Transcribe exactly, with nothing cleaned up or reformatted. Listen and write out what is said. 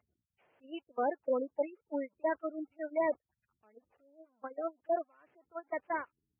सीटवर कोणीतरी उलट्या करून ठेवल्यात आणि खूप भयंकर वास येतोय त्याचा.